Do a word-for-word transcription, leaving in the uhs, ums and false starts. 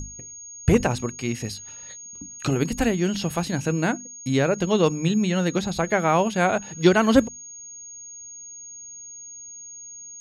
petas porque dices, con lo bien que estaría yo en el sofá sin hacer nada y ahora tengo dos mil millones de cosas, ha cagado, o sea, yo ahora no sé...